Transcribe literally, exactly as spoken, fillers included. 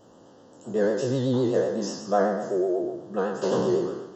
There is blindfold, blindfold.